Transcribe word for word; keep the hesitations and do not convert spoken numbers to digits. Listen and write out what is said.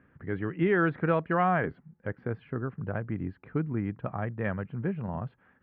because your ears could help your eyes. Excess sugar from diabetes could lead to eye damage and vision loss.